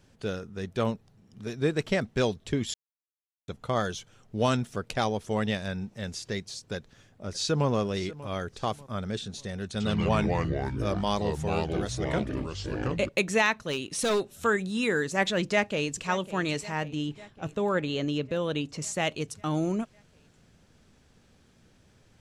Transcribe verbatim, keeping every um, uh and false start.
uh, they don't they they can't build two sets of cars, one for California and and states that uh, similarly Similar. are tough on emission standards, and then, and then one, one uh, model uh, for model the rest of the country. The rest of the country. Exactly. So for years, actually decades, California has had the authority and the ability to set its own